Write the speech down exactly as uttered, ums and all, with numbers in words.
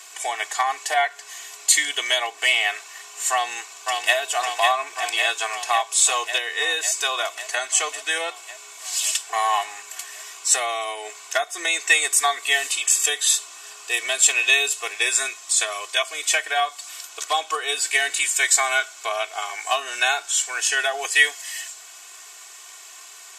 point of contact to the metal band from, from the edge on the bottom and the edge on the top. So there is still that potential to do it. Um, so that's the main thing. It's not a guaranteed fix. They mentioned it is, but it isn't. So definitely check it out. The bumper is a guaranteed fix on it. But um, other than that, just want to share that with you.